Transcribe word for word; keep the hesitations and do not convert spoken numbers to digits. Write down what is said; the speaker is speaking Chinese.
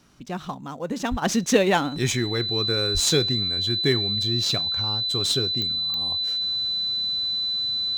比较好吗？我的想法是这样。也许微博的设定呢，是对我们这些小咖做设定了啊。